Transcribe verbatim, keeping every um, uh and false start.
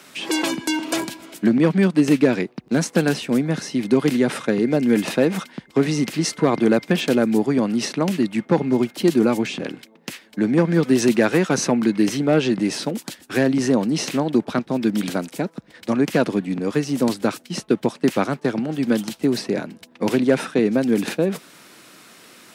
Le Murmure des Égarés, l'installation immersive d'Aurélia Frey et Emmanuel Fèvre, revisite l'histoire de la pêche à la morue en Islande et du port morutier de La Rochelle. Le Murmure des Égarés rassemble des images et des sons réalisés en Islande au printemps deux mille vingt-quatre dans le cadre d'une résidence d'artistes portée par Intermonde Humanité Océane. Aurélia Frey et Emmanuel Fèvre